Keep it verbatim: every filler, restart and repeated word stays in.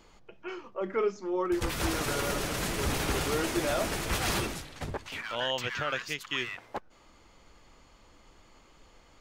I could have sworn he was here, man. Where is he now? Oh, they're trying to kick you.